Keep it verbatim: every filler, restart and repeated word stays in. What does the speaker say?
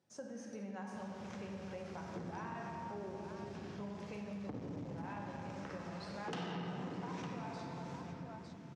Essa discriminação por quem não tem faculdade, ou quem não tem doutorado, quem não tem mestrado, eu acho